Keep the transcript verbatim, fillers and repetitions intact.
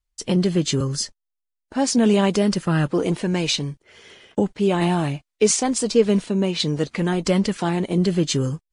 individuals. Personally identifiable information, or P I I, is sensitive information that can identify an individual.